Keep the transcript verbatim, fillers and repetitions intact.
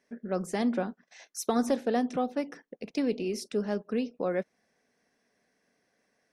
Roxandra sponsor philanthropic activities to help Greek war refugees.